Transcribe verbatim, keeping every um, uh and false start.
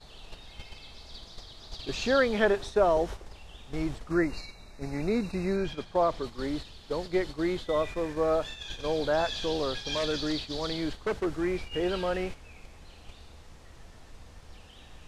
The shearing head itself needs grease, and you need to use the proper grease. Don't get grease off of uh, an old axle or some other grease. You want to use clipper grease, pay the money.